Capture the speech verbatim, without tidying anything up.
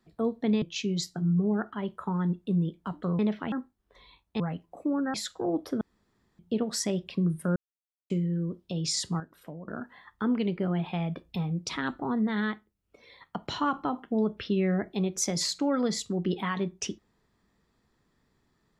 Open it, choose the More icon in the upper, and if I right corner, scroll to the, it'll say Convert to a Smart Folder. I'm going to go ahead and tap on that. A pop-up will appear, and it says Store List will be added to